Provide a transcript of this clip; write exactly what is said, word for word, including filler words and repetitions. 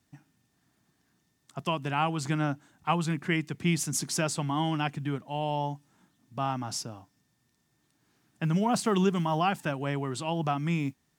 I thought that I was gonna, I was gonna create the peace and success on my own. I could do it all by myself. And the more I started living my life that way, where it was all about me,